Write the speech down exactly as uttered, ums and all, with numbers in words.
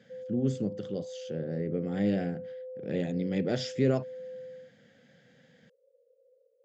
فلوس ما بتخلصش، يبقى معايا يعني ما يبقاش في رق